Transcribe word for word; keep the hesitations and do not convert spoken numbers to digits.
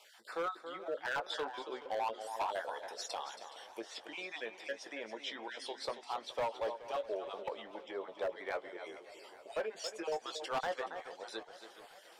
Kurt, you were absolutely on fire at this time. The speed and intensity in which you wrestled sometimes felt like double than what you would do in W W E. What instilled this drive in you? Was it